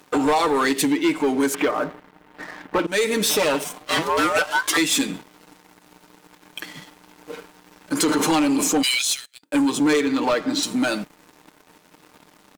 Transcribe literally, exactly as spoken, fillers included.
robbery to be equal with God, but made himself a reputation, and took upon him the form of a servant, and was made in the likeness of men.